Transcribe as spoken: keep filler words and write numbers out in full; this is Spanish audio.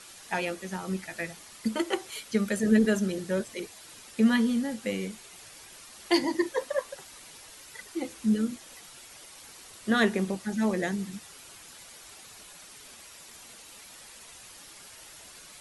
había empezado mi carrera. Yo empecé en el dos mil doce. Imagínate. No, no, el tiempo pasa volando.